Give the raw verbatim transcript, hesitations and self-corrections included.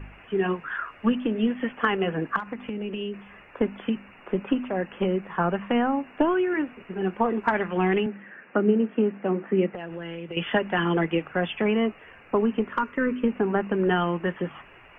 You know, we can use this time as an opportunity to teach, to teach our kids how to fail. Failure is, is an important part of learning, but many kids don't see it that way. They shut down or get frustrated. But we can talk to our kids and let them know this is